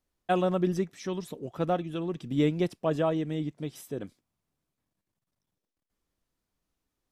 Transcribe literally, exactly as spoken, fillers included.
ayarlanabilecek bir şey olursa o kadar güzel olur ki bir yengeç bacağı yemeye gitmek isterim.